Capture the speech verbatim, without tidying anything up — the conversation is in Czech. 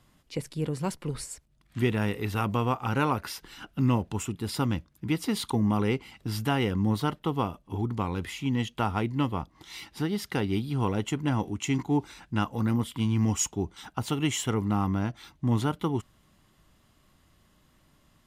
Český rozhlas Plus. Věda je i zábava a relax. No, posuďte sami. Vědci zkoumali, zda je Mozartova hudba lepší než ta Haydnova z hlediska jejího léčebného účinku na onemocnění mozku. A co když srovnáme Mozartovu